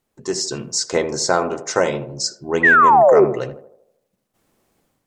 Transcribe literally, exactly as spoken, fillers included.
the distance came the sound of trains, ringing and grumbling.